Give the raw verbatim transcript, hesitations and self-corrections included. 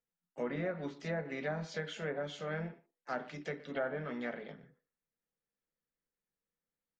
Horiek guztiak dira sexu-erasoen arkitekturaren oinarrian.